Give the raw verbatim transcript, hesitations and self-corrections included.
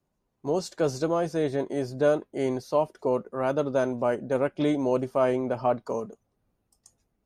Most customization is done in softcode rather than by directly modifying the hardcode.